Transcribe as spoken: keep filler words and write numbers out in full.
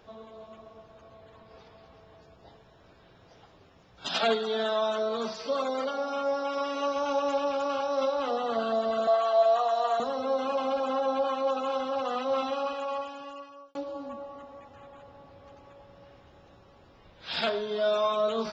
حي على الصلاة. حي على